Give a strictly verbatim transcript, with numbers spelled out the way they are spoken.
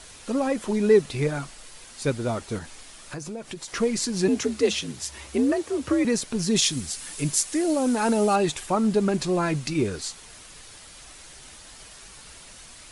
"The life we lived here," said the doctor, "has left its traces in traditions, in mental predispositions, in still unanalyzed fundamental ideas.